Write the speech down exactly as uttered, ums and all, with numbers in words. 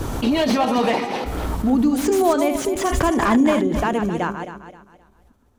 모두 승무원의 침착한 안내를 따릅니다.